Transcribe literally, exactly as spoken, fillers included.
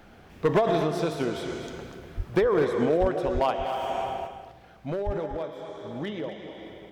But brothers and sisters, there is more to life, more to what's real